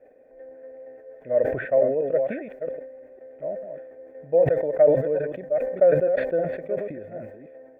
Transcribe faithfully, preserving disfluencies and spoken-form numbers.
Agora puxar o outro aqui, certo? Então, bom ter colocado os dois aqui por causa da distância que eu fiz, né?